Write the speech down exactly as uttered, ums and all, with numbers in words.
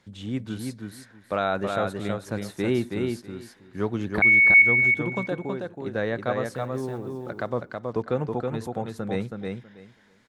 pedidos para deixar os clientes satisfeitos, jogo de jogo de jogo de tudo quanto é coisa. E daí acaba sendo acaba acaba tocando um pouco nesse ponto também.